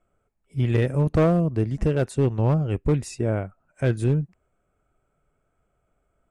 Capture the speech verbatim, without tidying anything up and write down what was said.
Il est auteur de littérature noire et policière, adulte.